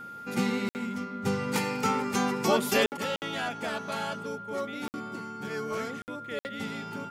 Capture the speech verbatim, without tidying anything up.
Você tem acabado comigo, meu anjo querido.